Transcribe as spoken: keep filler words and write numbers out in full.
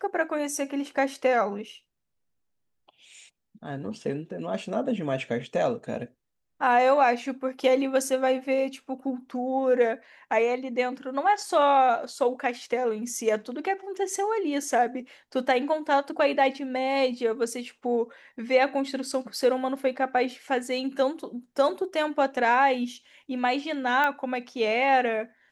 para conhecer aqueles castelos. Ah, não sei, não, tem- não acho nada demais castelo, cara. Ah, eu acho, porque ali você vai ver, tipo, cultura. Aí ali dentro não é só, só o castelo em si, é tudo que aconteceu ali, sabe? Tu tá em contato com a Idade Média, você, tipo, vê a construção que o ser humano foi capaz de fazer em tanto, tanto tempo atrás, imaginar como é que era.